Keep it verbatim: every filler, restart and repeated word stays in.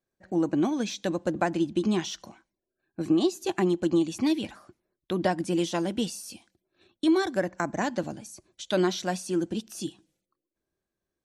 улыбнулась, чтобы подбодрить бедняжку. Вместе они поднялись наверх, туда, где лежала Бесси. И Маргарет обрадовалась, что нашла силы прийти.